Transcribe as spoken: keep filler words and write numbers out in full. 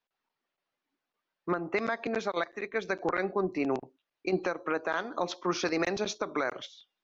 Manté màquines elèctriques de corrent continu, interpretant els procediments establerts.